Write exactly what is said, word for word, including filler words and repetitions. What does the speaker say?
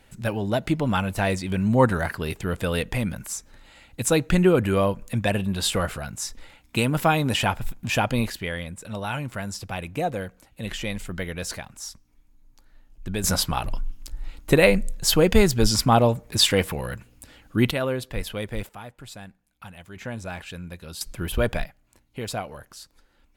that will let people monetize even more directly through affiliate payments. It's like Pinduoduo embedded into storefronts, gamifying the shop- shopping experience and allowing friends to buy together in exchange for bigger discounts. The business model. Today, SwayPay's business model is straightforward. Retailers pay SwayPay five percent on every transaction that goes through SwayPay. Here's how it works.